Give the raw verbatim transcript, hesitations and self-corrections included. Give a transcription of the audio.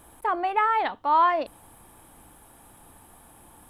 จำไม่ได้เหรอก้อย